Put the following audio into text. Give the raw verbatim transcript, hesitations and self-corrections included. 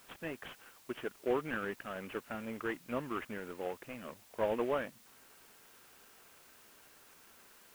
Snakes, which at ordinary times are found in great numbers near the volcano, crawled away.